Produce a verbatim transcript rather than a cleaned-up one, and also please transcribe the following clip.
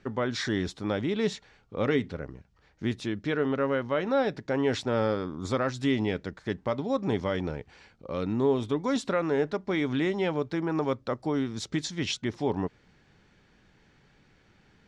большие становились рейтерами. Ведь Первая мировая война — это, конечно, зарождение, так сказать, подводной войны, но, с другой стороны, это появление вот именно вот такой специфической формы.